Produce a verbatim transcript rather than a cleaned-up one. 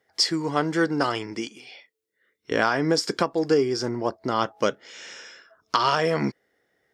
two hundred ninety. Yeah, I missed a couple days and whatnot, but I am